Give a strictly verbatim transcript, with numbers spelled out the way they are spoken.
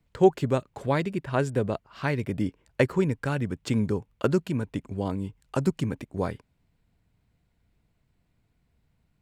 ꯊꯣꯛꯈꯤꯕ ꯈ꯭ꯋꯥꯏꯗꯒꯤ ꯊꯥꯖꯗꯕ ꯍꯥꯏꯔꯒꯗꯤ ꯑꯩꯈꯣꯏꯅ ꯀꯥꯔꯤꯕ ꯆꯤꯡꯗꯣ ꯑꯗꯨꯛꯀꯤ ꯃꯇꯤꯛ ꯋꯥꯡꯉꯤ ꯑꯗꯨꯛꯀꯤ ꯃꯇꯤꯛ ꯋꯥꯏ꯫